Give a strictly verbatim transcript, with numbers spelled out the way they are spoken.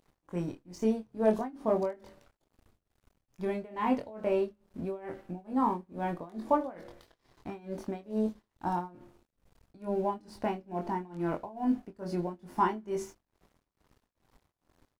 you see, you are going forward. During the night or day, you are moving on, you are going forward. And maybe um, you want to spend more time on your own because you want to find this